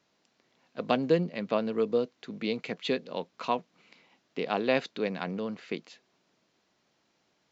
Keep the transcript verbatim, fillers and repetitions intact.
abandoned and vulnerable to being captured or culled, they are left to an unknown fate.